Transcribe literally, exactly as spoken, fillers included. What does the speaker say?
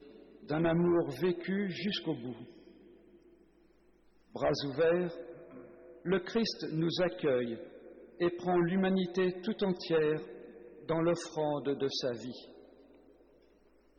d'un amour vécu jusqu'au bout. Bras ouverts, le Christ nous accueille et prend l'humanité tout entière dans l'offrande de sa vie.